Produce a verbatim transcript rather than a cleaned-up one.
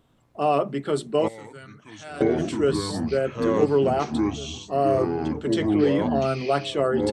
uh, because both of them had interests that overlapped, uh, particularly on Lakshari